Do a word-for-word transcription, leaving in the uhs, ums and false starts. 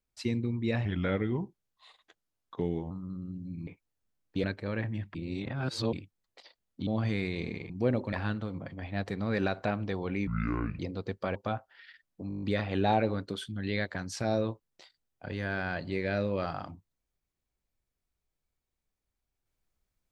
haciendo un viaje largo con Diana, que ahora es mi esposo, y íbamos, eh, bueno, viajando, ima- imagínate, ¿no? De LATAM, de Bolivia, yéndote para Pa, un viaje largo, entonces uno llega cansado. Había llegado a,